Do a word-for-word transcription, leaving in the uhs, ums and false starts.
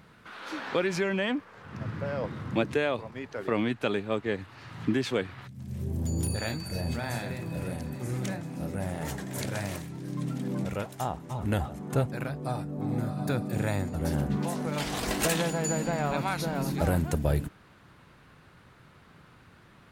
What is your name? Matteo. Matteo. From Italy. From Italy, okay. This way. Ren, ren, ren, ren, ren, ren. R A N T. R A N T. Ren, ren. Dai, dai, dai, dai, dai. Rent bike.